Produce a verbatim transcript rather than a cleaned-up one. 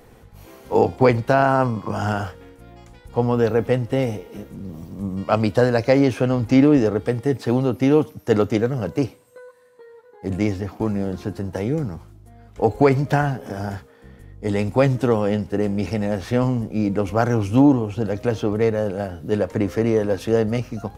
O cuenta uh, como de repente a mitad de la calle suena un tiro y de repente el segundo tiro te lo tiraron a ti, el diez de junio del setenta y uno. O cuenta uh, el encuentro entre mi generación y los barrios duros de la clase obrera de la, de la periferia de la Ciudad de México,